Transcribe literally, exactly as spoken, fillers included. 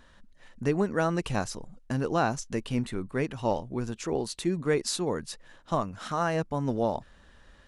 They went round the castle, and at last they came to a great hall where the Troll's two great swords hung high up on the wall.